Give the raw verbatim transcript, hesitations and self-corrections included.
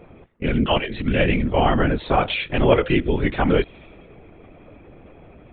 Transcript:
you know, non-intimidating environment as such, and a lot of people who come to